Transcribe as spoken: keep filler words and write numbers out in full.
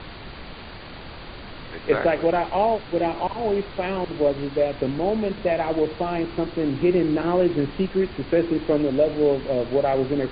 Exactly. It's like what I all what I always found was is that the moment that I would find something, hidden knowledge and secrets, especially from the level of, of what I was in